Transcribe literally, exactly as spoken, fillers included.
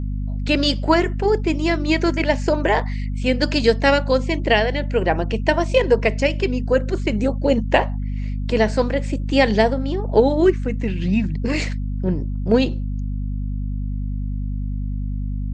que mi cuerpo tenía miedo de la sombra, siendo que yo estaba concentrada en el programa que estaba haciendo, ¿cachai? Que mi cuerpo se dio cuenta que la sombra existía al lado mío. ¡Uy, fue terrible! Un- muy,